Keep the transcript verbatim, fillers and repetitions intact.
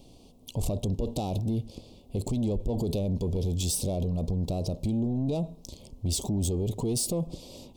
ho fatto un po' tardi e quindi ho poco tempo per registrare una puntata più lunga, mi scuso per questo.